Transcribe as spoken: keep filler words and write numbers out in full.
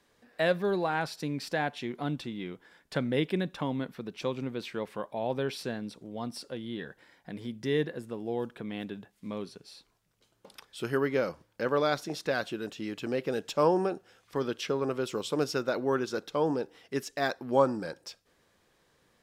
everlasting statute unto you, to make an atonement for the children of Israel for all their sins once a year. And he did as the Lord commanded Moses. So here we go. Everlasting statute unto you, to make an atonement for the children of Israel. Someone said that word is atonement. It's at-one-ment.